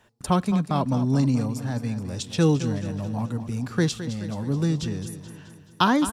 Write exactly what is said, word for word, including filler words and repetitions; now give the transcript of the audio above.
talking about millennials having less children and no longer being Christian or religious. I